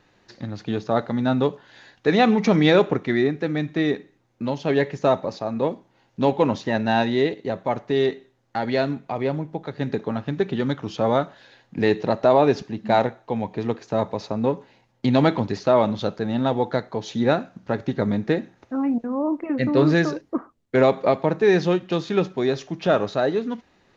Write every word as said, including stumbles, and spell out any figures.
en los que yo estaba caminando, tenían mucho miedo porque evidentemente no sabía qué estaba pasando, no conocía a nadie y aparte había, había muy poca gente. Con la gente que yo me cruzaba le trataba de explicar como qué es lo que estaba pasando y no me contestaban, o sea, tenían la boca cocida prácticamente. Ay, no, qué Entonces, susto. pero a- aparte de eso, yo sí los podía escuchar, o sea, ellos no